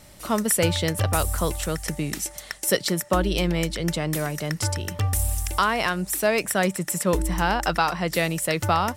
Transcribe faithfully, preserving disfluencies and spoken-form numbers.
conversations about cultural taboos, such as body image and gender identity. I am so excited to talk to her about her journey so far